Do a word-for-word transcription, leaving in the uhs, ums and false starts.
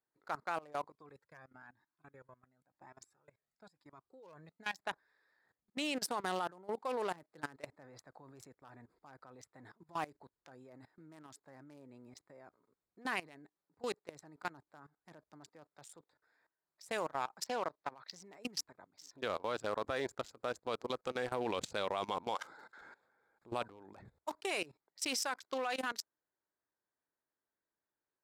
Kallio, kun tulit käymään Radiovoiman iltapäivässä. Oli tosi kiva kuulla nyt näistä niin Suomenladun ulkoilulähettilään tehtävistä kuin Visitlahden paikallisten vaikuttajien menosta ja meiningistä. Ja näiden puitteissa niin kannattaa ehdottomasti ottaa sut seuraa, seurattavaksi sinne Instagramissa. Joo, voi seurata Instassa tai sitten voi tulla tuonne ihan ulos seuraamaan mua ladulle. Okei, siis saaks tulla ihan